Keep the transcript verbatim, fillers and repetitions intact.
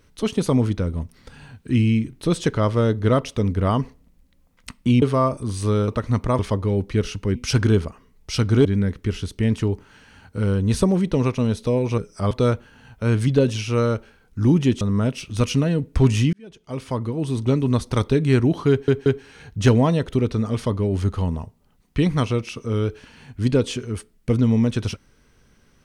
Coś niesamowitego. I co jest ciekawe, gracz ten gra i bywa z tak naprawdę AlphaGo pierwszy przegrywa. Przegrywa rynek pierwszy z pięciu. Niesamowitą rzeczą jest to, że widać, że ludzie ten mecz zaczynają podziwiać AlphaGo ze względu na strategię, ruchy, działania, które ten AlphaGo wykonał. Piękna rzecz. Widać w pewnym momencie też